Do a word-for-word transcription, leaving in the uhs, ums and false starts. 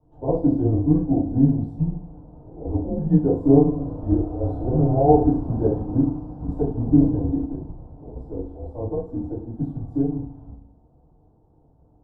Je pense que c'est un peu pour dire aussi, on n'a pas oublié personne, et on se remémore qu'est-ce qui est arrivé, les sacrifices qui ont été faits. On s'entend que c'est des sacrifices ultimes.